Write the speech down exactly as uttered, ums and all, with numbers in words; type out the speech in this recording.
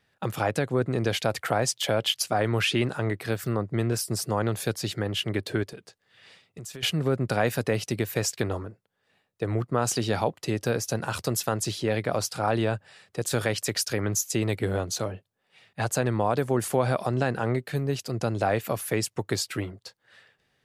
Am Freitag wurden in der Stadt Christchurch zwei Moscheen angegriffen und mindestens neunundvierzig Menschen getötet. Inzwischen wurden drei Verdächtige festgenommen. Der mutmaßliche Haupttäter ist ein achtundzwanzigjähriger Australier, der zur rechtsextremen Szene gehören soll. Er hat seine Morde wohl vorher online angekündigt und dann live auf Facebook gestreamt.